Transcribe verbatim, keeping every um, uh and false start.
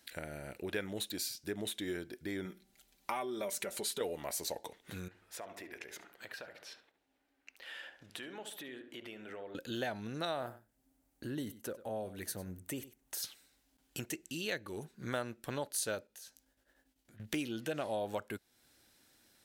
Uh, och den måste, det måste ju, det är ju en, alla ska förstå massa saker mm. samtidigt liksom. Exakt. Du måste ju i din roll lämna lite av liksom ditt, inte ego, men på något sätt bilderna av vart du